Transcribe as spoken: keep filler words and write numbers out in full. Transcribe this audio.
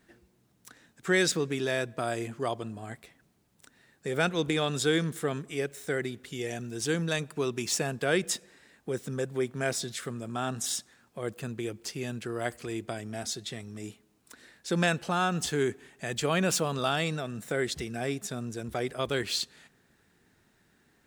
The praise will be led by Rob and Mark. The event will be on Zoom from eight thirty p.m. The Zoom link will be sent out with the midweek message from the manse, or it can be obtained directly by messaging me. So men, plan to uh, join us online on Thursday night and invite others